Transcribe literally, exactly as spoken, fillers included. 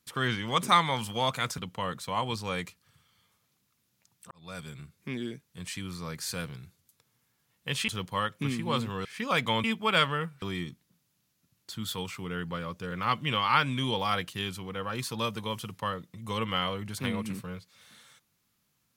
It's crazy. One time I was walking out to the park, so I was like eleven, yeah. and she was like seven. And she to the park, but mm-hmm. she wasn't really. She like going whatever. Really too social with everybody out there. And I, you know, I knew a lot of kids or whatever. I used to love to go up to the park, go to Mallory, just hang mm-hmm. out with your friends.